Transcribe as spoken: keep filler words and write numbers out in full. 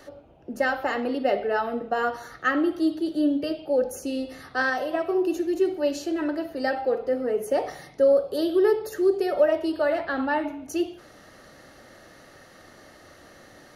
যা family background বা আমি কি কি ইনটেক করছি এরকম কিছু কিছু কোয়েশ্চেন আমাকে ফিল আপ করতে হয়েছে। তো এইগুলোর থ্রুতে ওরা কি করে, আমার যে